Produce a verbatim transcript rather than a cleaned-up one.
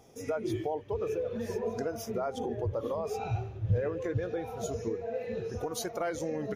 Cidades de polo, todas elas, grandes cidades como Ponta Grossa, é o incremento da infraestrutura. E quando você traz um